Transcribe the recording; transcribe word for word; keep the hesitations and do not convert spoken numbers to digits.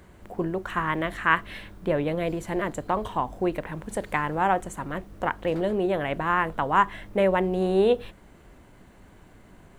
คุณลูกค้านะคะเดี๋ยวยังไงดิฉันอาจจะต้องขอคุยกับทางผู้จัดการว่าเราจะสามารถตระเตรียมเรื่องนี้อย่างไรบ้างแต่ว่าในวันนี้